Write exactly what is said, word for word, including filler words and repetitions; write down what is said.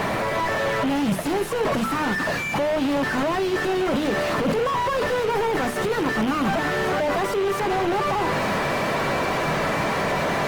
ねえ先生ってさ、こういう可愛い系より大人っぽい系の方が好きなのかな。私もそれ思った。